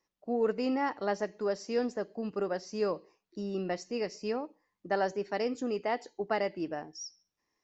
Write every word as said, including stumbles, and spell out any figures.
Coordina les actuacions de comprovació i investigació de les diferents unitats operatives.